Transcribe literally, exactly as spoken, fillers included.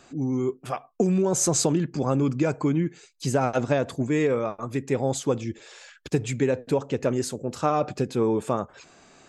ou enfin au moins cinq cent mille pour un autre gars connu qu'ils arriveraient à trouver, euh, un vétéran, soit du peut-être du Bellator qui a terminé son contrat, peut-être, euh, enfin